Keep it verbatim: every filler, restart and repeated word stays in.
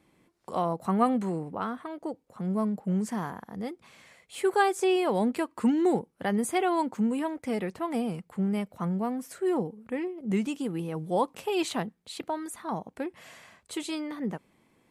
어, 관광부와 한국관광공사는 휴가지 원격 근무라는 새로운 근무 형태를 통해 국내 관광 수요를 늘리기 위해 워케이션 시범 사업을 추진한다.